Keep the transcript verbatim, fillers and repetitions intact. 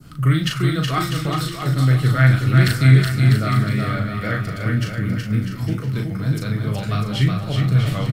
Greenscreen, dat achterplaats, ik heb een beetje weinig licht hier en daarmee uh, werkt dat greenscreen niet goed op dit moment en ik wil wat laten zien als ik telefoon.